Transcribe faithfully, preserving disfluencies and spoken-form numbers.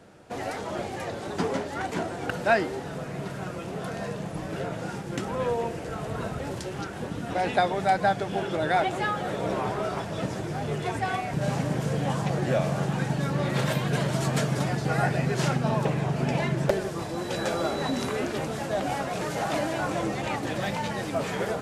Đây. Stavo dando un punto, ragazzi. Yeah.